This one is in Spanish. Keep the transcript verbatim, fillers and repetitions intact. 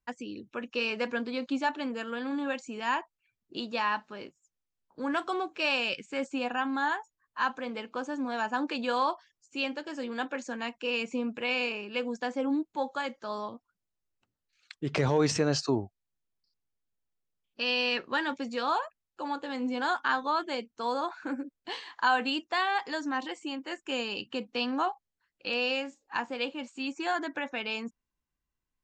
fácil, porque de pronto yo quise aprenderlo en la universidad y ya pues uno como que se cierra más a aprender cosas nuevas, aunque yo siento que soy una persona que siempre le gusta hacer un poco de todo. ¿Y qué hobbies tienes tú? Eh, bueno, pues yo, como te menciono, hago de todo. Ahorita los más recientes que, que tengo es hacer ejercicio de preferencia